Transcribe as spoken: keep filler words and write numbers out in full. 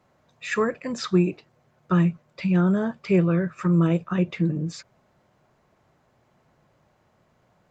Short and Sweet by Teyana Taylor from my iTunes.